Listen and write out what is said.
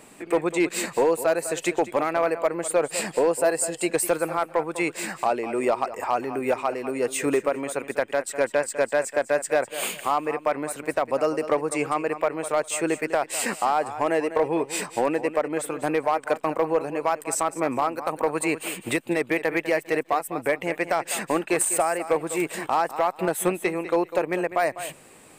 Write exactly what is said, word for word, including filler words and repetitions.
प्रभु जी। ओ सारे सृष्टि को बनाने वाले परमेश्वर, ओ सारे सृष्टि के सृजनहार प्रभु जी, हालेलुया हालेलुया हालेलुया। छू ले परमेश्वर पिता, टच कर टच कर टच कर टच कर। हाँ मेरे परमेश्वर पिता बदल दे प्रभु जी। हाँ मेरे परमेश्वर आज छू ले पिता, आज होने दे प्रभु, होने दे परमेश्वर। धन्यवाद करता हूँ प्रभु और धन्यवाद के साथ मैं मांगता हूँ प्रभु जी, जितने बेटा बेटी आज तेरे पास में बैठे हैं पिता, उनके सारे प्रभु जी आज प्रार्थना सुनते ही उनका उत्तर मिलने पाए।